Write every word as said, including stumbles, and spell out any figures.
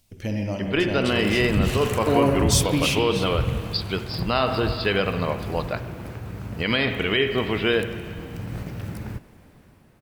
И приданная ей на тот поход группа походного спецназа Северного флота. И мы, привыкнув уже